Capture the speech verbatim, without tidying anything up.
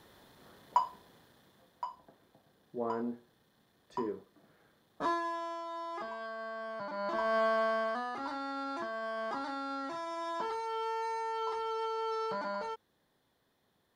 One, two.